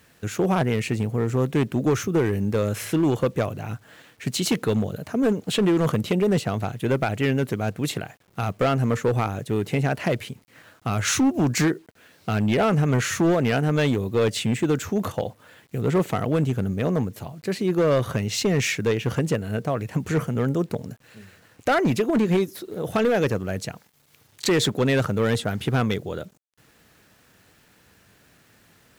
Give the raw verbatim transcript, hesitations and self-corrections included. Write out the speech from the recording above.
说话这件事情，或者说对读过书的人的思路和表达是极其隔膜的。他们甚至有一种很天真的想法，觉得把这人的嘴巴堵起来啊，不让他们说话就天下太平啊。殊不知啊，你让他们说，你让他们有个情绪的出口，有的时候反而问题可能没有那么糟。这是一个很现实的，也是很简单的道理，但不是很多人都懂的。当然，你这个问题可以换另外一个角度来讲，这也是国内的很多人喜欢批判美国的。